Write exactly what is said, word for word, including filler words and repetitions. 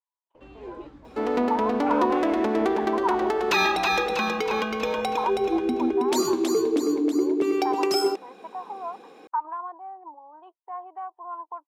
আমরা আমাদের মৌলিক চাহিদা পূরণ করতে